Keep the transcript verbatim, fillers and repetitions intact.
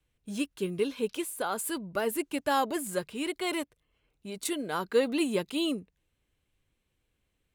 یہ کنڈل ہیٚکہ ساسہٕ بزٕ کتابہٕ ذخیرٕ کٔرتھ۔ یہ چھ ناقابل یقین!